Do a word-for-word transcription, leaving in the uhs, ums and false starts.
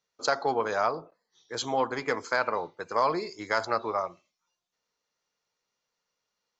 Chaco Boreal és molt ric en ferro, petroli i gas natural.